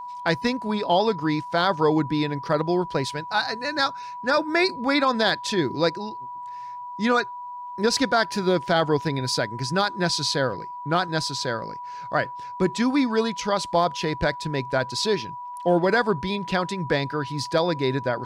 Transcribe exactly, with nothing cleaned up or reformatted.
I think we all agree Favreau would be an incredible replacement. Uh, now, now, mate, wait on that too. Like, you know what? Let's get back to the Favreau thing in a second, because not necessarily, not necessarily. All right, but do we really trust Bob Chapek to make that decision? Or whatever bean-counting banker he's delegated that